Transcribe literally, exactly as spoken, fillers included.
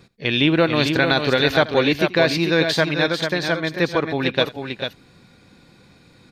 El libro el Nuestra libro, naturaleza, naturaleza política, política ha sido examinado extensamente por publicaciones.